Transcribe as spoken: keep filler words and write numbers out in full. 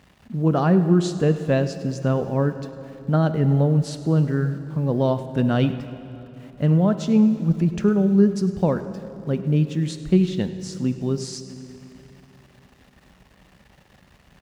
Would I were steadfast as thou art, not in lone splendor hung aloft the night, and watching with eternal lids apart, like nature's patient sleepless